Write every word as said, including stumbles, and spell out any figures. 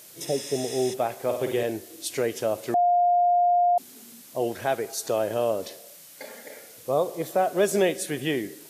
Take them all back up again straight after. Old habits die hard. Well, if that resonates with you,